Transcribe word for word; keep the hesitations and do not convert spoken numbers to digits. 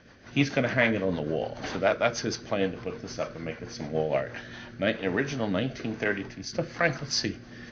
He's going to hang it on the wall. So that, that's his plan, to put this up and make it some wall art. Ni- original nineteen thirty-two stuff. Frank, let's see.